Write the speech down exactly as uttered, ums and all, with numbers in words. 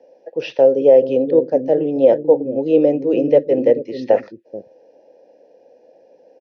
Erakustaldia egin du Kataluniako mugimendu independentistak.